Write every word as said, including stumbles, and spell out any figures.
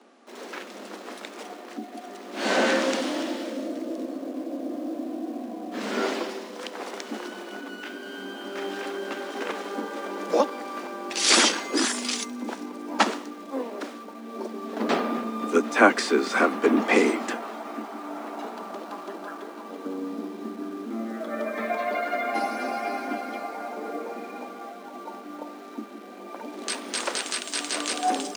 The taxes have been paid.